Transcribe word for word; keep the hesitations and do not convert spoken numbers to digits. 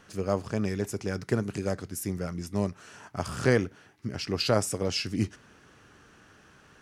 ורב חן נאלצת לעדכן את מחירי הכרטיסים והמזנון החל מה-שלושה עשר לשביעי